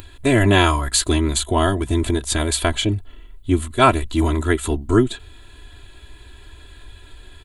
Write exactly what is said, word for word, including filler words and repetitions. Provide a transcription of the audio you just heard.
"There now," exclaimed the squire with infinite satisfaction. "You've got it, you ungrateful brute."